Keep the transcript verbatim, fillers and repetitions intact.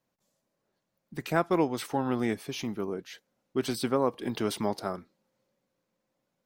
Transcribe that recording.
The capital was formerly a fishing village, which has developed into a small town.